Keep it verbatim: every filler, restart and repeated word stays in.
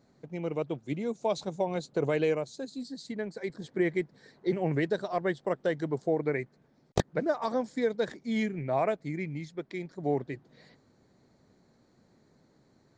werknemer wat op video vasgevang is terwyl hy rassistiese sienings uitgespreek het en onwettige arbeidspraktyke bevorder het. Binne agt en veertig uur nadat hierdie nuus bekend geword het,